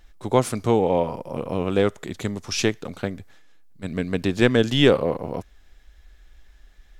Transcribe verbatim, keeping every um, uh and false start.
kunne godt finde på at, at, at lave et kæmpe projekt omkring det. Men, men, men det er det med lige at, at